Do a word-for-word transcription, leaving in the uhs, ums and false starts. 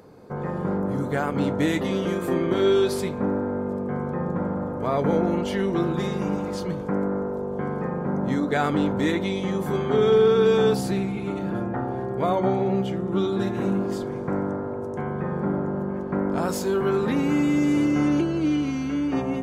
You got me begging you for mercy. Why won't you release me? You got me begging you for mercy. Why won't you release me? I said release.